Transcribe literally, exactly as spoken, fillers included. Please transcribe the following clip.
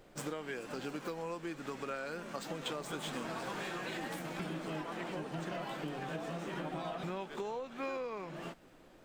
Zdravě, takže by to mohlo být dobré, aspoň částečně. No kódu!